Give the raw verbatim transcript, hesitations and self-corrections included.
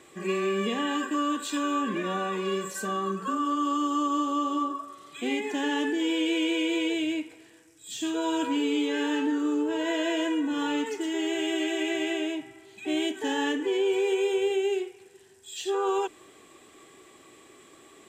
Găiagăciolea sangu itanik Chorianu en maite itanik Chor